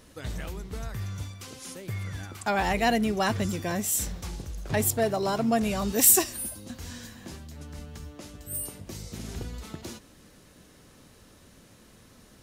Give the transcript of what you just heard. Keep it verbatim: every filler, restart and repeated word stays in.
The hell and back. It's safe for now. Alright, I got a new weapon, you guys. I spent a lot of money on this.